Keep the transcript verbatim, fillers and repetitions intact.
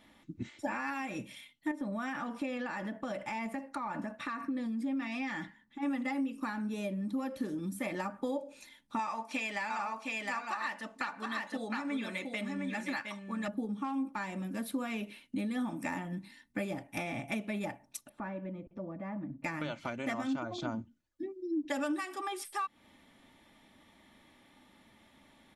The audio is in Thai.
ใช่ถ้าสมมติว่าโอเคเราอาจจะเปิดแอร์สักก่อนสักพักหนึ่งใช่ไหมอ่ะให้มันได้มีความเย็นทั่วถึงเสร็จแล้วปุ๊บพอโอเคแล้วเราโอเคแล้วเราก็อาจจะปรับอุณหภูมิให้มันอยู่ในเป็นลักษณะอุณหภูมิห้องไปมันก็ช่วยในเรื่องของการประหยัดแอร์ไอประหยัดไฟไปในตัวได้เหมือนกันประหยัดไฟด้วยเนาะแต่บางท่านใช่ใช่อืมแต่บางท่านก็ไม่ชอบ